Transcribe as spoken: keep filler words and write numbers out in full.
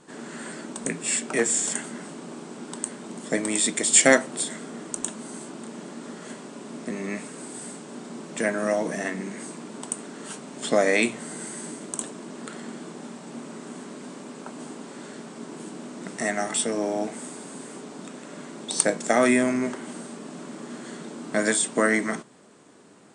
which if play music is checked in general and play, and also set volume. Now this is where you